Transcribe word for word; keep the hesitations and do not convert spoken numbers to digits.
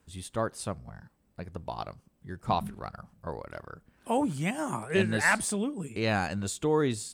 is you start somewhere, like at the bottom, your coffee runner or whatever. Oh, yeah, it, this, absolutely. Yeah, and the stories